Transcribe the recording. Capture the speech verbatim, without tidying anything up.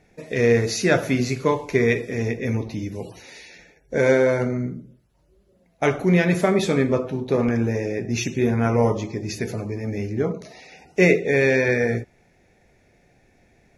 eh, sia fisico che eh, emotivo. Um, alcuni anni fa mi sono imbattuto nelle discipline analogiche di Stefano Benemeglio e eh,